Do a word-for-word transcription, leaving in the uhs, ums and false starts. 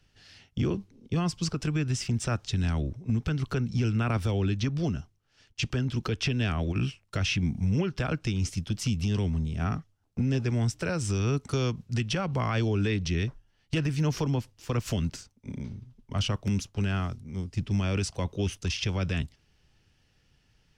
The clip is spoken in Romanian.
Eu, eu am spus că trebuie desfințat C N A-ul, nu pentru că el n-ar avea o lege bună, ci pentru că C N A-ul, ca și multe alte instituții din România, ne demonstrează că degeaba ai o lege, ea devine o formă fără fond, așa cum spunea Titu Maiorescu acum o sută și ceva de ani.